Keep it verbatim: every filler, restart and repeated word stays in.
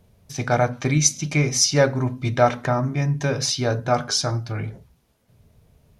Queste caratteristiche sia gruppi Dark Ambient sia Dark Sanctuary.